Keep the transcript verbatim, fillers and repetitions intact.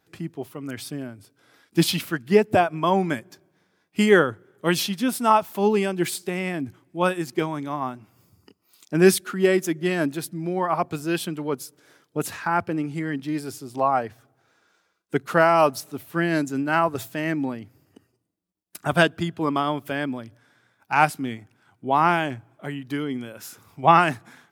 people from their sins? Did she forget that moment here? Or does she just not fully understand what is going on? And this creates, again, just more opposition to what's, what's happening here in Jesus' life. The crowds, the friends, and now the family. I've had people in my own family ask me, why are you doing this? Why,